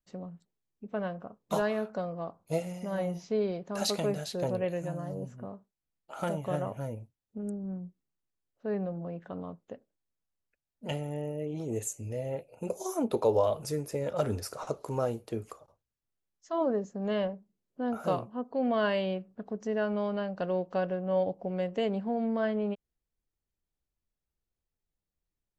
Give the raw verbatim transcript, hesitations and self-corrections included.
します。やっぱなんか罪悪あ、感がえないえ、し、タン確かにパク確かに。質取れるじゃないですうん。か。はいはいだから、はい。うん、そういうのもいいかなって。ええ、いいですね。ご飯とかは全然あるんですか？白米というか。そうですね。なんか、はい。白米、こちらのなんかローカルのお米で日本米に